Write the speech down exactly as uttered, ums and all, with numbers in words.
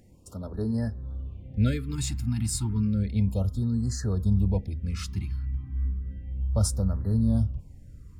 становления, но и вносит в нарисованную им картину еще один любопытный штрих. Постановление